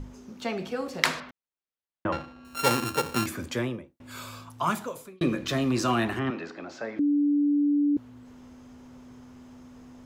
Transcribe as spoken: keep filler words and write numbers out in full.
Jamie killed him. No, well, you've got beef with Jamie. I've got a feeling that Jamie's iron hand is going to save